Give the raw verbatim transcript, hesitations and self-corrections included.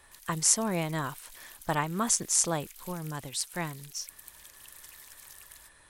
I'm sorry enough, but I mustn't slight poor mother's friends."